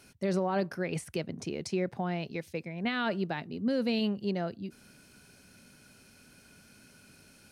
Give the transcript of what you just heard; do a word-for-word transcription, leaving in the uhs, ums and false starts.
there's a lot of grace given to you. To your point, you're figuring out, you might be moving, you know, you